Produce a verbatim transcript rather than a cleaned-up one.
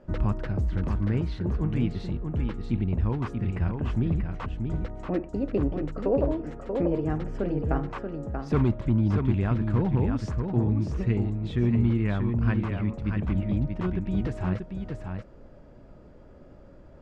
Podcast Transformation und Leadership. Ich bin Ihr Host, Ricardo Schmid. Und ich bin die Co-Host, Miriam Soliva. Somit bin ich natürlich auch der Co-Host. Und hey, schön Miriam, habe ich dich heute wieder beim Intro dabei. Das heißt,